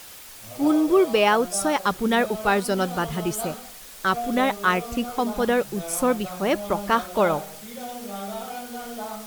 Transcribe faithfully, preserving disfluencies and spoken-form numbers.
কোনবোৰ বেয়া উৎসই আপোনাৰ উপাৰ্জনত বাধা দিছে? আপোনাৰ আৰ্থিক সম্পদৰ উৎসৰ বিষয়ে প্ৰকাশ কৰক।